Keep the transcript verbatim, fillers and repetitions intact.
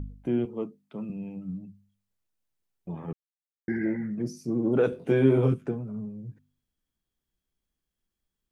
हो तुम, खूबसूरत हो तुम।